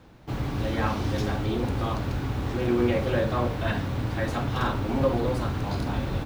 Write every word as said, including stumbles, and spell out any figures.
ระยะเป็นแบบนี้ผมก็ไม่รู้ไงก็เลยต้องอ่ะใช้ซักผ้าผมก็คงต้องซักทองไป